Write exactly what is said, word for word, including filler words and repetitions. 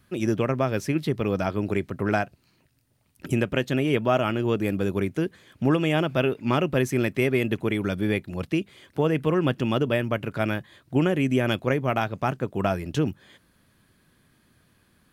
இது தொடர்பாக சிகிச்சை பெறுவதாகவும் குறிப்பிட்டுள்ளார். இந்த பிரச்சனையை எவ்வாறு அணுகுவது என்பது குறித்து முழுமையான பரு மறுபரிசீலனை தேவை என்று கூறியுள்ள விவேக் மூர்த்தி, போதைப்பொருள் மற்றும் மது பயன்பாட்டிற்கான குண ரீதியான குறைபாடாக பார்க்கக்கூடாது என்றும்